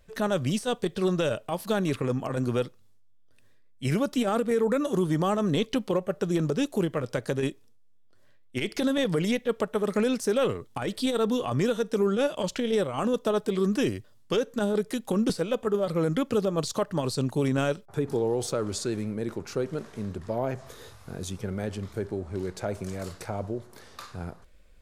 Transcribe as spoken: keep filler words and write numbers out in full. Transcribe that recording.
க்கான விசா பெற்றிருந்த ஆப்கானியர்களும் அடங்குவர். இருபத்தி ஆறு பேருடன் ஒரு விமானம் நேற்று புறப்பட்டது என்பது குறிப்பிடத்தக்கது. ஏற்கனவே வெளியேற்றப்பட்டவர்களில் சிலர் ஐக்கிய அரபு அமீரகத்தில் உள்ள ஆஸ்திரேலிய ராணுவ தளத்திலிருந்து பெர்த் நகருக்கு கொண்டு செல்லப்படுவார்கள் என்று பிரதமர் ஸ்காட் மாரிசன் கூறினார். People are also receiving medical treatment in Dubai. As you can imagine, people who were taking out of Kabul. Uh...